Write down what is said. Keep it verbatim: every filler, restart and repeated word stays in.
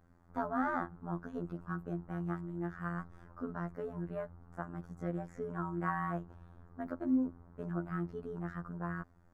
แต่ว่าหมอก็เห็นถึงความเปลี่ยนแปลงอย่างหนึ่งนะคะคุณบาสก็ยังเรียกสามารถที่จะเรียกชื่อน้องได้มันก็เป็นเป็นหนทางที่ดีนะคะคุณบาส